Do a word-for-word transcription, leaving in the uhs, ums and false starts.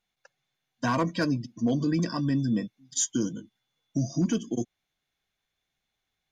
Daarom kan ik dit mondelinge amendement niet steunen, hoe goed het ook.